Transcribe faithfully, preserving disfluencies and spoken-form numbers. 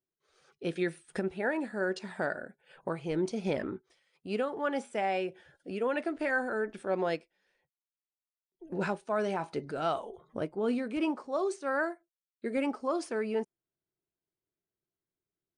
If you're comparing her to her or him to him, you don't want to say, you don't want to compare her from like how far they have to go. Like, well, you're getting closer. You're getting closer. You